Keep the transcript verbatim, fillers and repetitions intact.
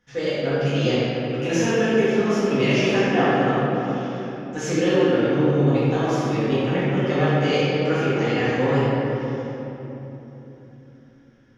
Fe no quería. Porque no sabe, pero es que en el fondo su primera jefa es la uno. Entonces creo que por lo mismo como conectamos súper bien con él, porque aparte el profe igual era joven.